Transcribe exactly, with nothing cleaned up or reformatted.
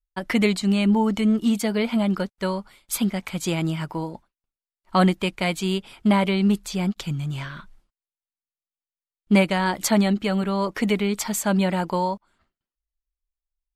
그들 중에 모든 이적을 행한 것도 생각하지 아니하고 어느 때까지 나를 믿지 않겠느냐. 내가 전염병으로 그들을 쳐서 멸하고